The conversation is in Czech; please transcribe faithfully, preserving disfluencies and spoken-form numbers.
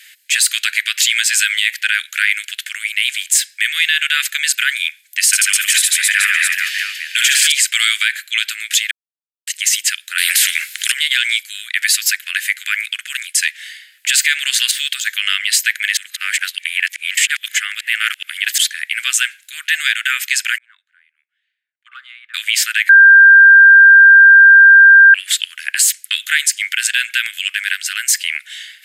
Česko taky patří mezi země, které Ukrajinu podporují nejvíc, mimo jiné dodávkami zbraní. Ty se budou vyrábět. Do českých zbrojovek kvůli tomu přijdou tisíce Ukrajinců, kromě dělníků i vysoce kvalifikovaní odborníci. Českému rozhlasu to řekl náměstek ministra ruské invaze, koordinuje dodávky zbraní na Ukrajinu. Podle něj jde o výsledek z O D S a ukrajinským prezidentem Volodymyrem Zelenským.